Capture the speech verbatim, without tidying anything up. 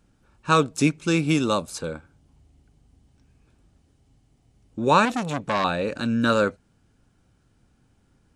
How deeply he loves her. Why did you buy another